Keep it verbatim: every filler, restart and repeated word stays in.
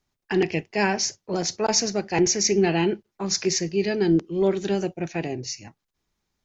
En aquest cas, les places vacants s'assignaran als qui seguiren en l'ordre de preferència.